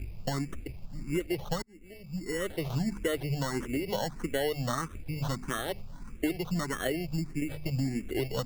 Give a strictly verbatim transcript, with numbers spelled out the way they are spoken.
Und wir bis heute irgendwie er versucht, da sich ein neues Leben aufzubauen nach dieser Tat und es ihm aber eigentlich nicht gelingt. Und